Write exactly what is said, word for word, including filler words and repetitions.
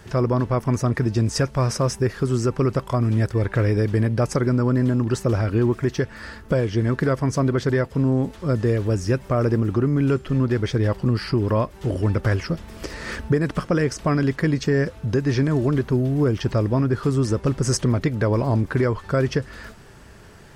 طالبانو په افغانستان کې د جنسیت په اساس د خزو ځپلو ته قانونیت ورکړی دی. بنت د څرګندونې نن وروسته له هغه وکړي چې په ژنیو کې د افغانستان د بشري حقوقو د وضعیت په اړه د ملګرو ملتونو د بشري حقوقو شورا غونډه پیل شو. بنت په خپل ایکس باندې لیکلي چې د ژنیو غونډه ته وویل چې طالبانو د خزو ځپل په سیستماتیک ډول عام کړی او ښکاري چې